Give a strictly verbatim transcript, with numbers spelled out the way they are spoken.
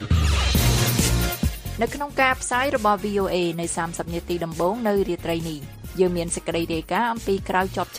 នៅក្នុងការផ្សាយរបស់ វី អូ เอ នៅសាមសិបនាទីដំបូងនៅរាត្រីនេះយើងមានសេចក្តីរាយការណ៍អំពីក្រៅជាប់